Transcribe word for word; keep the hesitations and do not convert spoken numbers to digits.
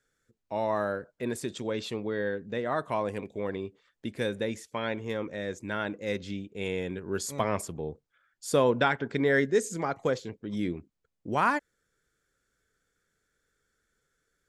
are in a situation where they are calling him corny because they find him as non-edgy and responsible. Mm. So, Doctor Canary, this is my question for you. Why